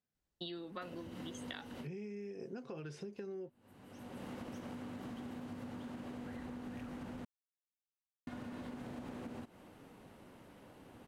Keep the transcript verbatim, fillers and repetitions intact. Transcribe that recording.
いう番組でした。えー、なんかあれ最近あの